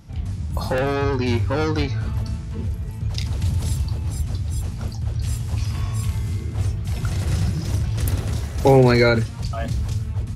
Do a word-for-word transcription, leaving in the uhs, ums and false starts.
Holy, holy. Oh my god.